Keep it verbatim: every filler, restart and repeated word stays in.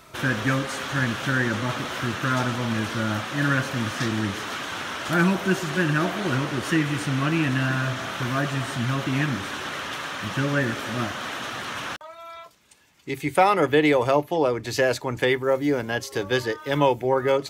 Fed goats trying to carry a bucket through a crowd of them is uh, interesting to say the least. I hope this has been helpful. I hope it saves you some money and uh, provides you some healthy animals. Until later, bye. If you found our video helpful, I would just ask one favor of you, and that's to visit M O Boar Goats